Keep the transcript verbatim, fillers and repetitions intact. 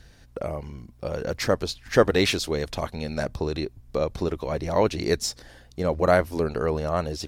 um, a, a trepid- trepidatious way of talking in that politi- uh, political ideology. It's, you know, what I've learned early on is